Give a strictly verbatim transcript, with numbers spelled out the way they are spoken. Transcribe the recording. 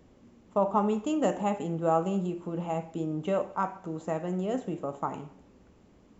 for committing the theft in dwelling he could have been jailed up to seven years with a fine